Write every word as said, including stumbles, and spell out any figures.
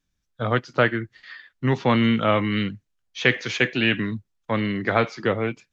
äh, heutzutage nur von ähm, Scheck zu Scheck leben, von Gehalt zu Gehalt.